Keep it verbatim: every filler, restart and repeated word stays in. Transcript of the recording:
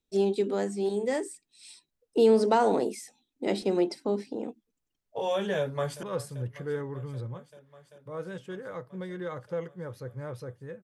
de boas-vindas e uns balões. Eu achei muito fofinho. Aslında kiloya vurduğun zaman bazen şöyle aklıma geliyor aktarlık mı yapsak ne yapsak diye.